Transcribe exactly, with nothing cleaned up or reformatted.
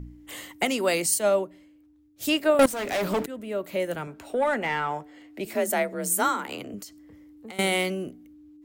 Anyway, so he goes like, I hope you'll be okay that I'm poor now because I resigned. And